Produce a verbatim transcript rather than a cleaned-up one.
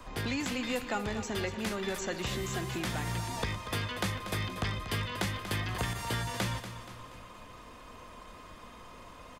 Please leave your comments and let me know your suggestions and feedback.